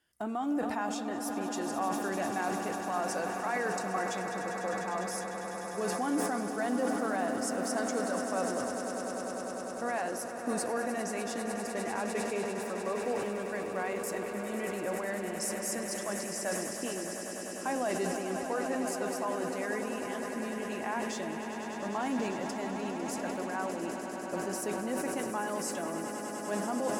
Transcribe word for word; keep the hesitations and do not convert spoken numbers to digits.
Among the passionate speeches offered at Madaket Plaza prior to marching to the courthouse was one from Brenda Perez of Centro del Pueblo. Perez, whose organization has been advocating for local immigrant rights and community awareness since twenty seventeen, highlighted the importance of solidarity and community action, reminding attendees at the rally of the significant milestone when Humboldt